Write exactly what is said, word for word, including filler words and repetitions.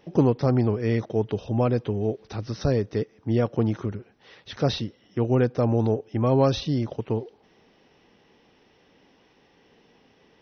多くの民の栄光と誉れとを携えて都に来る。しかし、汚れた者、忌まわしいこと、